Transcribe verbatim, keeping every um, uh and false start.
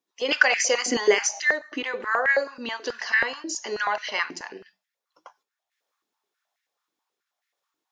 Tiene conexiones en Leicester, Peterborough, Milton Keynes y Northampton.